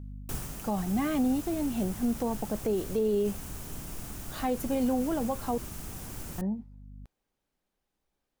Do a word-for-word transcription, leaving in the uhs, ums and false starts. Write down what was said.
ก่อนหน้านี้ก็ยังเห็นทำตัวปกติดีใครจะไปรู้หรอว่าเขานั้น